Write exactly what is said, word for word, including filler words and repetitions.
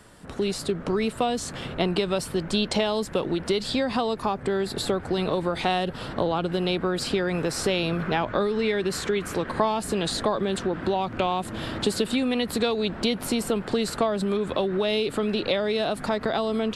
Police to brief us and give us the details, but we did hear helicopters circling overhead, a lot of the neighbors hearing the same. Now, earlier, the streets La Crosse and Escarpment were blocked off. Just a few minutes ago, we did see some police cars move away from the area of Kiker Elementary.